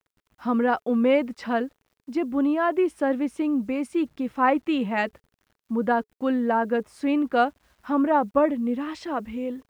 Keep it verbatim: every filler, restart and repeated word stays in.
हमरा उम्मेद छल जे बुनियादी सर्विसिंग बेसी किफायती होयत, मुदा कुल लागत सुनि कऽ हमरा बड़ निराशा भेल।